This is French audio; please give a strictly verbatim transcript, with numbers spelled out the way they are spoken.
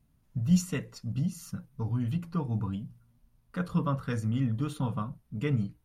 dix-sept BIS rue Victor Aubry, quatre-vingt-treize mille deux cent vingt Gagny